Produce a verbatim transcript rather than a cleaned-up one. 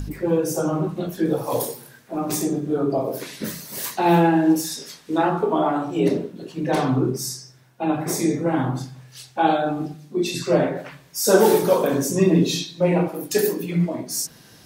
because um, I'm looking up through the hole and I'm seeing the blue above. And now I put my eye here, looking downwards, and I can see the ground, um, which is great. So what we've got then is an image made up of different viewpoints.